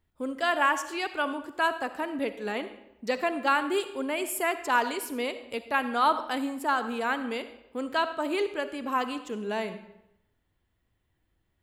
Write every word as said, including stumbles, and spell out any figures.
हुनका राष्ट्रीय प्रमुखता तखन भेटलनि जखन गान्धी उन्नैस सए चालिस मे एकटा नव अहिंसा अभियानमे हुनका पहिल प्रतिभागी चुनलनि।